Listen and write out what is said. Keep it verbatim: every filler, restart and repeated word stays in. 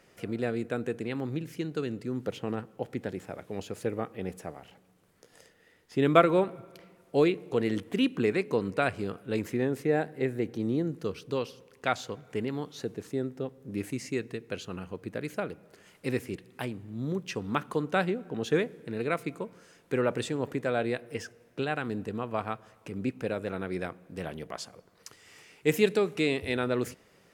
cien mil habitantes teníamos mil ciento veintiuna personas hospitalizadas, como se observa en esta barra. Sin embargo, hoy, con el triple de contagios, la incidencia es de quinientos dos casos, tenemos setecientas diecisiete personas hospitalizadas. Es decir, hay mucho más contagios, como se ve en el gráfico, pero la presión hospitalaria es claramente más baja que en vísperas de la Navidad del año pasado. Es cierto que en Andalucía